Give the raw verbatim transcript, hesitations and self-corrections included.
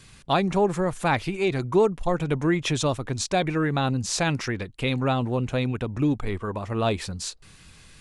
I'm told for a fact he ate a good part of the breeches off a constabulary man in Santry that came round one time with a blue paper about a licence.